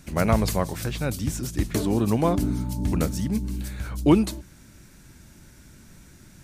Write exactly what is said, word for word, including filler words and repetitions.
Mein Name ist Marco Fechner, dies ist Episode Nummer hundertsieben und